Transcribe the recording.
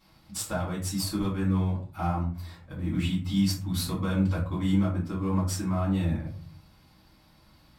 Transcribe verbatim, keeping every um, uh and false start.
stávající surovinu a využít ji způsobem takovým, aby to bylo maximálně